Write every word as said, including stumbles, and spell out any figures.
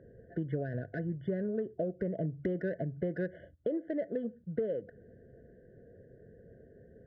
be Joanna? Are you generally open and bigger and bigger, infinitely big?